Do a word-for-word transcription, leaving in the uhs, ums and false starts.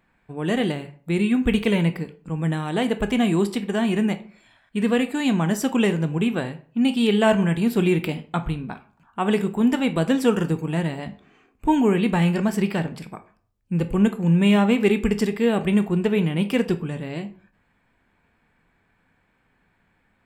உளரல, வெறியும் பிடிக்கல எனக்கு. ரொம்ப நாளாக இதை பற்றி நான் யோசிச்சுக்கிட்டு தான் இருந்தேன். இது வரைக்கும் என் மனசுக்குள்ளே இருந்த முடிவை இன்னைக்கு எல்லார் முன்னாடியும் சொல்லியிருக்கேன் அப்படின்பா. அவளுக்கு குந்தவை பதில் சொல்கிறதுக்குள்ளார பூங்குழலி பயங்கரமாக சிரிக்க ஆரம்பிச்சிருவாள். இந்த பொண்ணுக்கு உண்மையாகவே வெறி பிடிச்சிருக்கு அப்படின்னு குந்தவை நினைக்கிறதுக்குள்ளார